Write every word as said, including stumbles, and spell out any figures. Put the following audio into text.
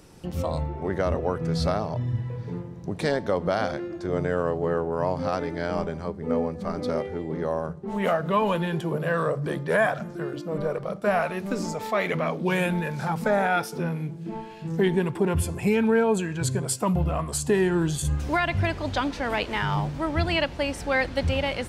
We got to work this out. We can't go back to an era where we're all hiding out and hoping no one finds out who we are. We are going into an era of big data. There is no doubt about that. It, this is a fight about when and how fast, and are you going to put up some handrails or are you just going to stumble down the stairs? We're at a critical juncture right now. We're really at a place where the data is